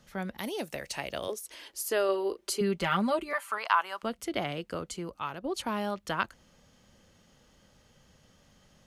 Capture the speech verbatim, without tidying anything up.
from any of their titles. So to download your free audiobook today, go to audible trial dot com.